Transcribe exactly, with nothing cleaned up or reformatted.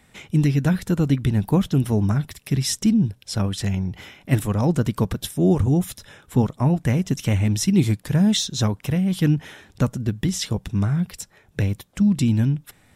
in de gedachte dat ik binnenkort een volmaakt Christin zou zijn, en vooral dat ik op het voorhoofd voor altijd het geheimzinnige kruis zou krijgen dat de bisschop maakt bij het toedienen